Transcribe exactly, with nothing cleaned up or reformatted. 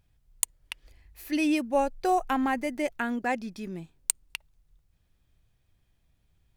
Fli yibɔ to amadede aŋgbaɖiɖi me.